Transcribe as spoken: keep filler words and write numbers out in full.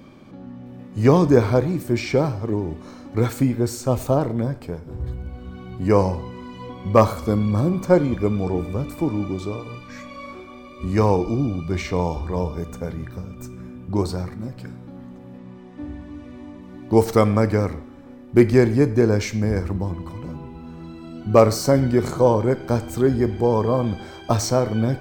یاد حریف شهر رو رفیق سفر نکرد، یا بخت من طریق مروت فرو گذاشت، یا او به شاهراه طریقت گذر نکرد. گفتم مگر به گریه دلش مهربان کنم، بر سنگ خاره قطره باران اثر نکرد.